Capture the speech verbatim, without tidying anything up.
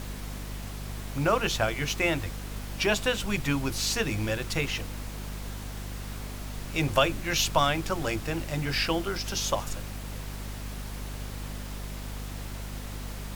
Notice how you're standing, just as we do with sitting meditation. Invite your spine to lengthen and your shoulders to soften.